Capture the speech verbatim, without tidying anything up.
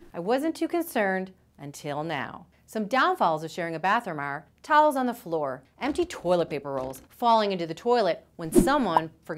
I wasn't too concerned until now. Some downfalls of sharing a bathroom are towels on the floor, empty toilet paper rolls falling into the toilet when someone forgets